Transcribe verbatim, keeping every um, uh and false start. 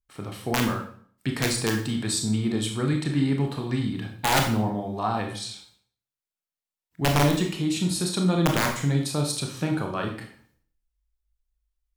for the former, because their deepest need is really to be able to lead abnormal lives. With an education system that indoctrinates us to think alike,